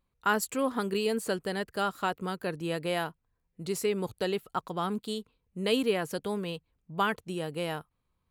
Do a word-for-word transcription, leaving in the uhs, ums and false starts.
Astro Hungarian سلطنت کا خاتمہ کر دیا گیا جسے مختلف اقوام کی نئی ریاستوں میں بانٹ دیا گیا۔